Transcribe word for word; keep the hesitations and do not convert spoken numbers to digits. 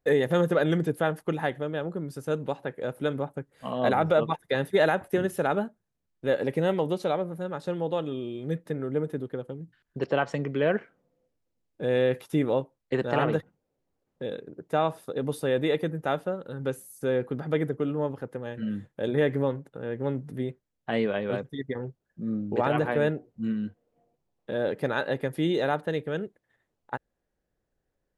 يعني فاهم، هتبقى انليمتد فعلا في كل حاجه، فاهم يعني ممكن مسلسلات براحتك، افلام براحتك، اه العاب بقى بالظبط. براحتك. يعني في العاب كتير نفسي العبها، ل- لكن انا ما بفضلش العبها، فاهم، عشان موضوع النت انه ليميتد وكده، فاهم. انت بتلعب سنجل بلاير؟ آه كتير اه. ايه ده بتلعب عندك، ايه؟ آه، تعرف بص هي دي اكيد انت عارفها، آه، بس آه، كنت بحبها جدا كل ما بختمها يعني، امم. اللي هي جراند، آه، جراند في، ايوه ايوه او ايوه. جي تي يعني. امم بتلعب وعندك حاجه. كمان امم. آه، كان ع- كان في العاب تانية كمان.